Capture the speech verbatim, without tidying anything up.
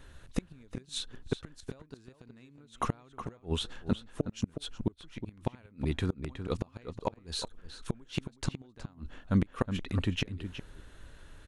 Thinking of this, the prince felt as if a nameless crowd of rebels and unfortunates were pushing him violently to the to the height of the obelisk, from which he was tumbled down and be crushed into jail.